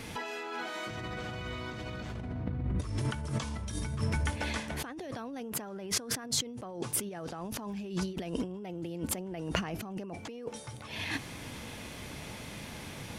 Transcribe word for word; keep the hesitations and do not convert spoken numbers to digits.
反對黨領袖李蘇珊宣布，自由黨放棄二零五零年淨零排放嘅目標。